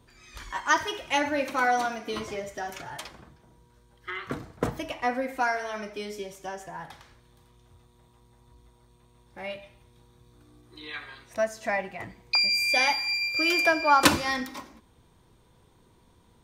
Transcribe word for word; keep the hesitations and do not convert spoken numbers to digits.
I think every fire alarm enthusiast does that. I think every fire alarm enthusiast does that. Right? Yeah, man. So let's try it again. We're set. Please don't go off again.